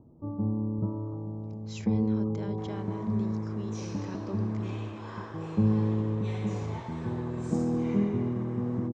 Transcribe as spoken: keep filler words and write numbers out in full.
Strand Hotel Jalan Likui and Katong View.